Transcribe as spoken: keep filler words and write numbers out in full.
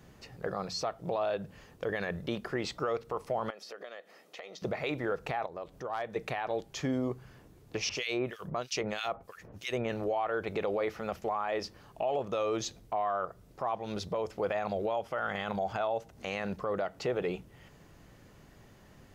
They're going to suck blood. They're going to decrease growth performance. They're going to change the behavior of cattle. They'll drive the cattle to the shade or bunching up or getting in water to get away from the flies. All of those are problems both with animal welfare, animal health, and productivity.